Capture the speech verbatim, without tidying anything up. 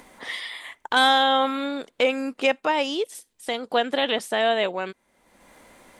Am, ¿en qué país se encuentra el estadio de Wembley?